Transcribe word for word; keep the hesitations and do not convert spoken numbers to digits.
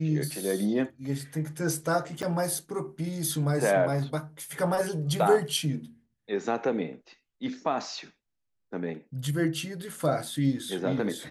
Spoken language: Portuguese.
de Isso. artilharia. E a gente tem que testar o que que é mais propício, mais, mais, Certo. ba- que fica mais Tá, divertido. exatamente. E fácil também. Divertido e fácil, isso, Exatamente. isso.